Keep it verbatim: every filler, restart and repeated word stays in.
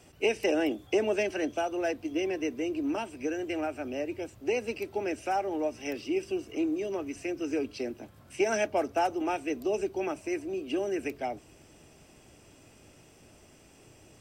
Este ano, hemos enfrentado a epidemia de dengue mais grande em las Américas desde que começaram os registros em mil novecentos e oitenta. Se han reportado mais de doze vírgula seis milhões de casos.